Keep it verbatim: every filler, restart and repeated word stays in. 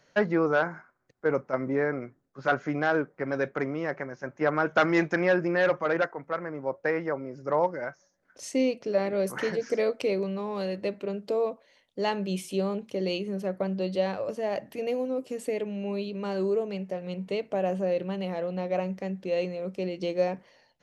ayuda, pero también, pues al final que me deprimía, que me sentía mal, también tenía el dinero para ir a comprarme mi botella o mis drogas. Sí, Y claro, es que yo pues, creo que uno de de pronto la ambición que le dicen, o sea, cuando ya, o sea, tiene uno que ser muy maduro mentalmente para saber manejar una gran cantidad de dinero que le llega